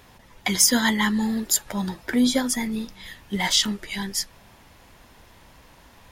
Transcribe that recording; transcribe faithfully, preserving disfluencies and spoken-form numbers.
Elle sera l'amante pendant plusieurs années de la Champions.